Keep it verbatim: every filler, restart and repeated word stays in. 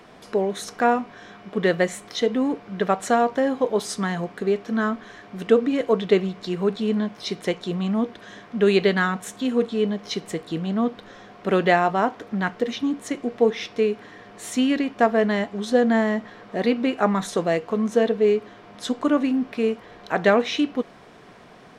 Polska bude ve středu dvacátého osmého května v době od devíti hodin třicet minut do jedenácti hodin třicet minut prodávat na tržnici u pošty sýry tavené, uzené, ryby a masové konzervy, cukrovinky a další potraviny.